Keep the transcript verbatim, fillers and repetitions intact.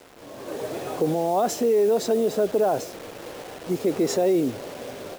Como hace dos años atrás dije que Saín